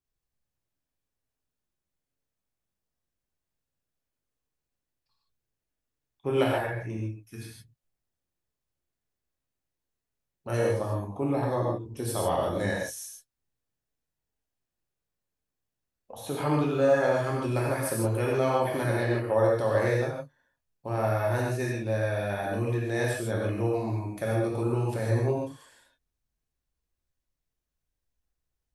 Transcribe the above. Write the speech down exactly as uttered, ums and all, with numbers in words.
كل حاجة تس... أيوة فاهم، كل حاجة بتصعب على الناس. بس الحمد لله يعني، الحمد لله احنا أحسن مجالنا، وإحنا هنعمل حوار التوعية ده، وهننزل آه، نقول للناس ونعمل لهم الكلام ده كله ونفهمهم.